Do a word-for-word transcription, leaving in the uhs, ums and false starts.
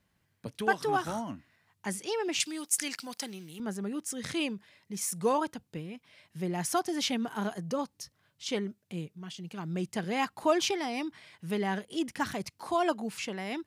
פתוח, פתוח. נכון. אז אם הם השמיעו צליל כמו תנינים, אז הם היו צריכים לסגור את הפה, ולעשות איזה שהם הרעדות של אה, מה שנקרא, מיתרי הקול שלהם, ולהרעיד ככה את כל הגוף שלהם,